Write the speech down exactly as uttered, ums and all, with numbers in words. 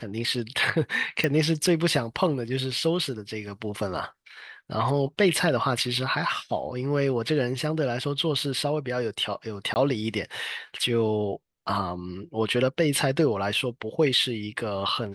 肯定是肯定是最不想碰的，就是收拾的这个部分了。然后备菜的话，其实还好，因为我这个人相对来说做事稍微比较有条有条理一点，就嗯，我觉得备菜对我来说不会是一个很